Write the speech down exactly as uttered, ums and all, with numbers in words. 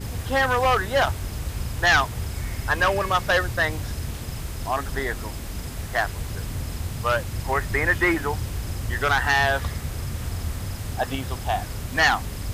Camera loaded, yeah. Now, I know one of my favorite things on a vehicle is the Kaplan system. But, of course, being a diesel, you're going to have a diesel tap. Now,